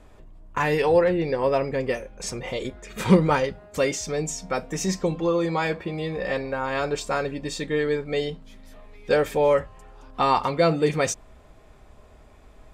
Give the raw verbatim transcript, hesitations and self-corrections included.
I already know that I'm gonna get some hate for my placements, but this is completely my opinion, and I understand if you disagree with me. Therefore, uh, I'm gonna leave my